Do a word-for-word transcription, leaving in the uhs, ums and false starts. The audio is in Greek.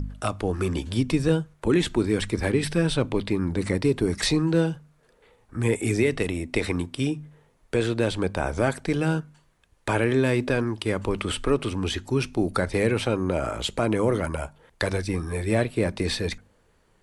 Από Μηνυγκίτιδα, πολύ σπουδαίος κιθαρίστας από την δεκαετία του εξήντα, με ιδιαίτερη τεχνική, παίζοντας με τα δάχτυλα. Παράλληλα ήταν και από τους πρώτους μουσικούς που καθιέρωσαν να σπάνε όργανα κατά τη διάρκεια της